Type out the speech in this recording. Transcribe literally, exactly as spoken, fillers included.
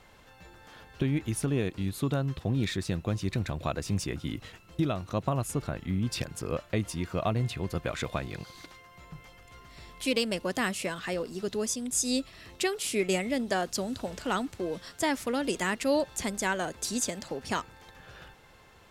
对于以色列与苏丹同意实现关系正常化的新协议，伊朗和巴勒斯坦予以谴责，埃及和阿联酋则表示欢迎。距离美国大选还有一个多星期，争取连任的总统特朗普在佛罗里达州参加了提前投票。